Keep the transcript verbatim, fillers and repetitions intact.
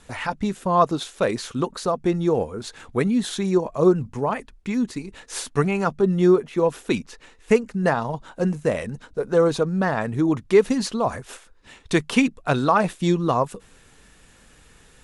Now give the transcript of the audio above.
A happy father's face looks up in yours when you see your own bright beauty springing up anew at your feet. Think now and then that there is a man who would give his life to keep a life you love